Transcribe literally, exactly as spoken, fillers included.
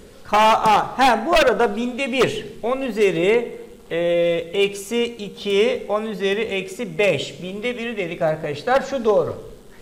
K A. He, bu arada binde bir. on üzeri e, eksi iki, on üzeri eksi beş. Binde biri dedik arkadaşlar. Şu doğru.